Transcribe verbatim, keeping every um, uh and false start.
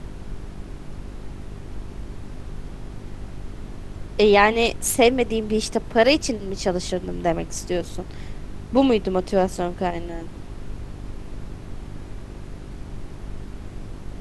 E yani sevmediğim bir işte para için mi çalışırdım demek istiyorsun? Bu muydu motivasyon kaynağı?